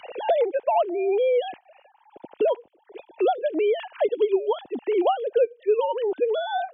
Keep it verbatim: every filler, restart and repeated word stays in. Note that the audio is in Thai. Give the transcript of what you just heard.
ใครจะตอนนี้แล้วหลังจากนี้ใครจะไปรู้ว่าสิบสี่วันแล้วเกิดเชื้อโรคมันขึ้นมา